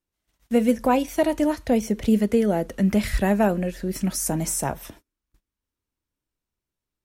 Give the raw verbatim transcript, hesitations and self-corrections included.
Fe fydd gwaith ar adeiladwaith y prif adeilad yn dechrau fewn yr wythnosau nesaf.